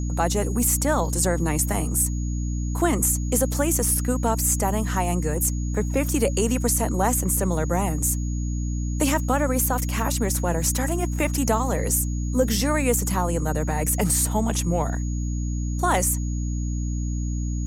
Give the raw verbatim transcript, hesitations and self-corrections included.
budget, we still deserve nice things. Quince is a place to scoop up stunning high-end goods for fifty to eighty percent less than similar brands. They have buttery soft cashmere sweaters starting at fifty dollars, luxurious Italian leather bags, and so much more. Plus,